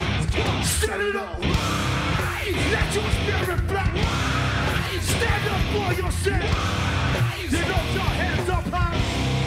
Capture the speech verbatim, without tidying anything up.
Set it all right. Let your spirit black right. Stand up for yourself. You know your hands up high.